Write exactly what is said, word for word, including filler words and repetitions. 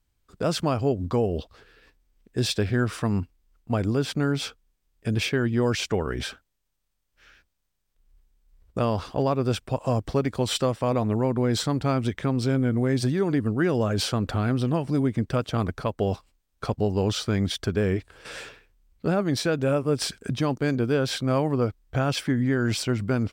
That's my whole goal, is to hear from my listeners and to share your stories. Now, a lot of this po- uh, political stuff out on the roadways, sometimes it comes in in ways that you don't even realize sometimes, and hopefully we can touch on a couple, couple of those things today. So having said that, let's jump into this. Now, over the past few years, there's been